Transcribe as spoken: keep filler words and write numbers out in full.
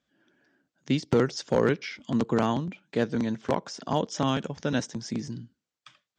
These birds forage on the ground, gathering in flocks outside of the nesting season.